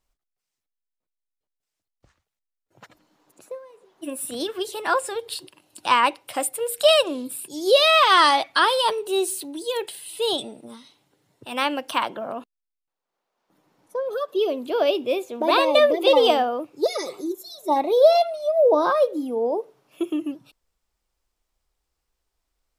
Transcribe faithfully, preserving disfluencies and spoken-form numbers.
So as you can see, we can also add custom skins. Yeah, I am this weird thing. And I'm a cat girl. So I hope you enjoyed this bye random bye, bye video. Bye. Yeah, it is a random video.